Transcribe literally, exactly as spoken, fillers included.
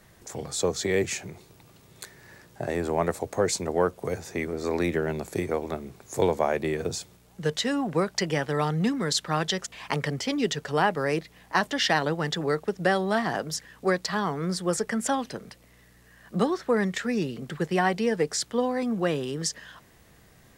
full association. Uh, he was a wonderful person to work with. He was a leader in the field and full of ideas. The two worked together on numerous projects and continued to collaborate after Schaller went to work with Bell Labs, where Townes was a consultant. Both were intrigued with the idea of exploring waves